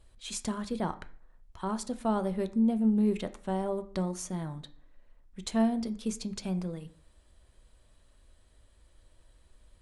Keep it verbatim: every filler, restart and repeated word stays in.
She started up, past her father who had never moved at the veiled dull sound, returned and kissed him tenderly.